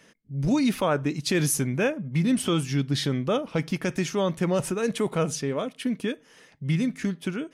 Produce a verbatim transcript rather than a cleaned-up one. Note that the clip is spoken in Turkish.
Bu ifade içerisinde bilim sözcüğü dışında hakikate şu an temas eden çok az şey var. Çünkü bilim kültürü